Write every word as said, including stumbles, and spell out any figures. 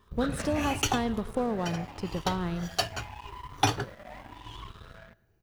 One still has time before one to divine.